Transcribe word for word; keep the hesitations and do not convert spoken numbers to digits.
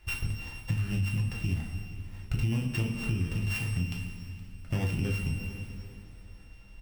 It's not clear, but you might jump through in a second. I wasn't listening.